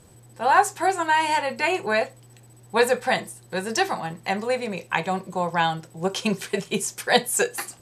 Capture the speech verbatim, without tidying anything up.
The last person I had a date with was a prince. It was a different one. And believe you me, I don't go around looking for these princes.